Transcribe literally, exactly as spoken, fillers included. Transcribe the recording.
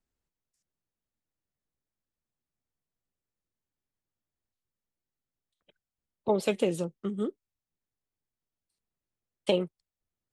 Com certeza. Uhum. Tem.